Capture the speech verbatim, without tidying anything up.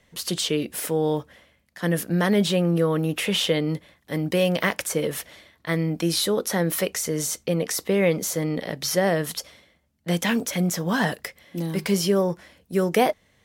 substitute for kind of managing your nutrition and being active. And these short-term fixes, in experience and observed, they don't tend to work no. because you'll you'll get